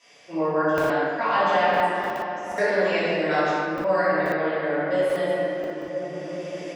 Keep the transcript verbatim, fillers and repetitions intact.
and we're working on projects. Certainly, if you're an entrepreneur and you're running your own business,